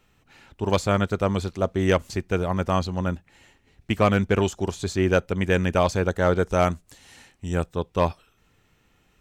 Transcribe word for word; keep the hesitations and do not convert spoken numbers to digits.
turvasäännöt ja tämmöiset läpi, ja sitten annetaan semmoinen pikainen peruskurssi siitä, että miten niitä aseita käytetään. Ja tota,